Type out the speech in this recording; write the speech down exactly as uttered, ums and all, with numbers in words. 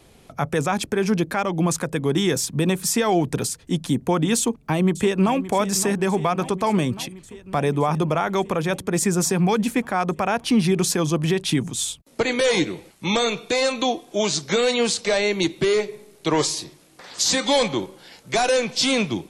apesar de prejudicar algumas categorias, beneficia outras e que, por isso, a M P não pode ser derrubada totalmente. Para Eduardo Braga, o projeto precisa ser modificado para atingir os seus objetivos. Primeiro, mantendo os ganhos que a M P trouxe. Segundo, garantindo